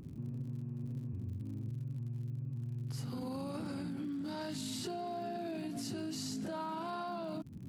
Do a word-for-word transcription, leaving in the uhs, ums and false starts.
Tore my shirt to stop.